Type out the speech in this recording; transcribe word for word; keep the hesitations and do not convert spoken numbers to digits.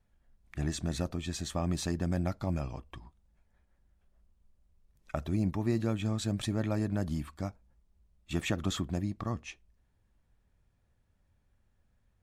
Měli jsme za to, že se s vámi sejdeme na Kamelotu. A to jim pověděl, že ho sem přivedla jedna dívka, že však dosud neví proč.